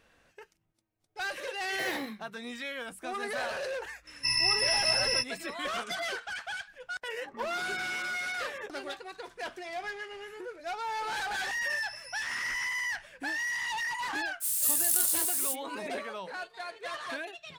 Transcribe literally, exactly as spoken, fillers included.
あとにじゅうびょうです。完成した。俺があとにじゅうびょう。待って待って待って待って、やばいやばいやばいやばいやばいやばい。風と中毒の問題だけど。